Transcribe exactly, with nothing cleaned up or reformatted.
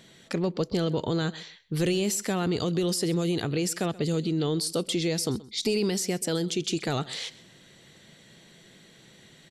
krvopotne, lebo ona vrieskala, mi odbilo sedem hodín a vrieskala päť hodín non-stop, čiže ja som štyri mesiace len čičíkala.